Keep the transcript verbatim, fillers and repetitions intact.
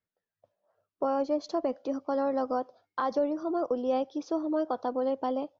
বয়োজ্যেষ্ঠ ব্যক্তিসকলৰ লগত আজৰি সময় উলিয়াই কিছু সময় কটাবলৈ পালে